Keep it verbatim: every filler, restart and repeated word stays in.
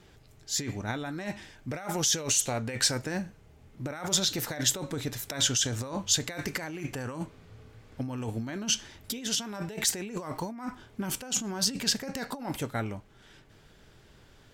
Σίγουρα, αλλά ναι, μπράβο σε όσους το αντέξατε. Μπράβο σας και ευχαριστώ που έχετε φτάσει ως εδώ, σε κάτι καλύτερο ομολογουμένως, και ίσως αν αντέξετε λίγο ακόμα να φτάσουμε μαζί και σε κάτι ακόμα πιο καλό.